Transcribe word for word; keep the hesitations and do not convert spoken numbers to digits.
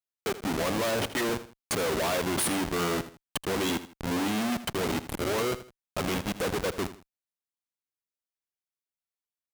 fifty-one last year to wide receiver twenty-three, twenty-four. I mean, he ended up with